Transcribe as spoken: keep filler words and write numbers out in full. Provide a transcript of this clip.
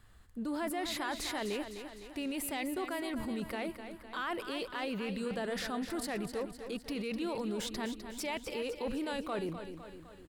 দু হাজার সাত সালে তিনি স্যান্ডোকানের ভূমিকায় আর এ আই রেডিও দ্বারা সম্প্রচারিত একটি রেডিও অনুষ্ঠান চ্যাট-এ অভিনয় করেন।